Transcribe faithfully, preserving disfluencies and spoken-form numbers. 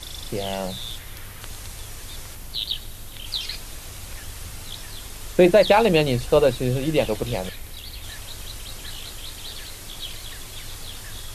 行。所以在家里面你喝的其实是一点都不甜的。